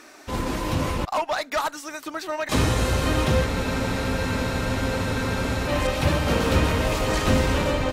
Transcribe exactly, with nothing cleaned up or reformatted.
Oh my god, this looks like too much fun. Oh my god.